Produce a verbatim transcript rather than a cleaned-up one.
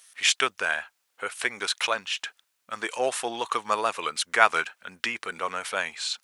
She stood there, her fingers clenched, and the awful look of malevolence gathered and deepened on her face.